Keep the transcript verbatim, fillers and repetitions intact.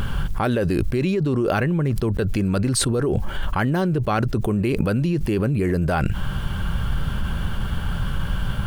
அல்லது பெரியதொரு அரண்மனை தோட்டத்தின் மதில் சுவரோ அண்ணாந்து பார்த்து கொண்டே வந்தியத்தேவன் எழுந்தான்.